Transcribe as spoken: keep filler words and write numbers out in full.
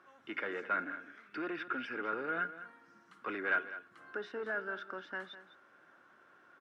Y Cayetana, ¿tú eres conservadora o liberal? Pues soy las dos cosas.